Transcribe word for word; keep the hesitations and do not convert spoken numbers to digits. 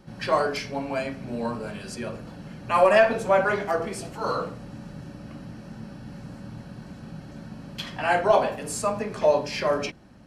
charged one way more than is the other. Now what happens if I bring our piece of fur and I rub it? It's something called charging.